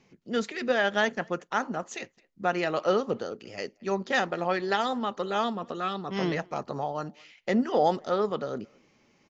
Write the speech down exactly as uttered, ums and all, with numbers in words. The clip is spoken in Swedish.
Nu ska vi börja räkna på ett annat sätt vad det gäller överdödlighet. John Campbell har ju larmat och larmat och larmat mm. om detta, att de har en enorm överdödlighet